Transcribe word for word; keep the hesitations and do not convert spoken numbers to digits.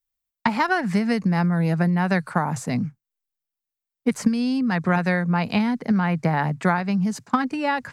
I have a vivid memory of another crossing. It's me, my brother, my aunt, and my dad driving his Pontiac